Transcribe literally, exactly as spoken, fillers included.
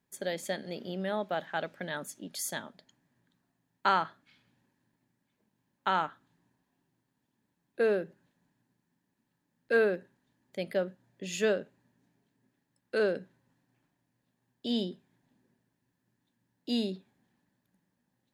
that I sent in the email about how to pronounce each sound. A, A, E, E. Think of je, E, I, I.